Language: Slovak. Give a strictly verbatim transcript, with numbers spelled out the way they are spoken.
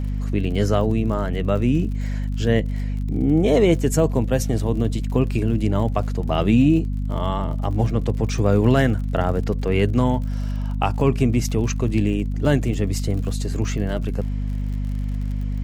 chvíli nezaujíma a nebaví, že neviete celkom presne zhodnotiť, koľkých ľudí naopak to baví a, a možno to počúvajú len práve toto jedno a koľkým by ste uškodili len tým, že by ste im proste zrušili napríklad